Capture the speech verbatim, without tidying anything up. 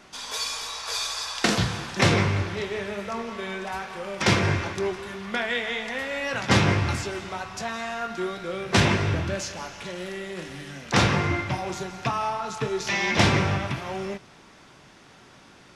Lonely like a, a broken man, I serve my time doing the, the best I can. Balls and bars, they see my home.